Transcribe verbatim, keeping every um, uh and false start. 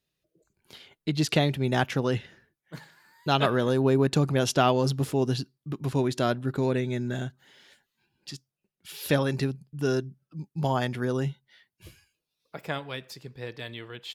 It just came to me naturally. No, not really. We were talking about Star Wars before this, before we started recording, and uh, just fell into the mind, really. I can't wait to compare Daniel Rich